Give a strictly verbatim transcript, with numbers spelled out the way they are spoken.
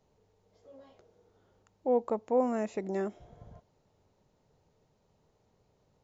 okko полная фигня